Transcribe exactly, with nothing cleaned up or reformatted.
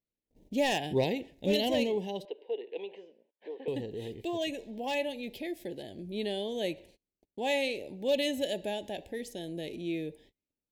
Yeah. Right? I mean, I don't like, know how else to put it. I mean, because... Go, go ahead. ahead but, like, why don't you care for them? You know, like, why... What is it about that person that you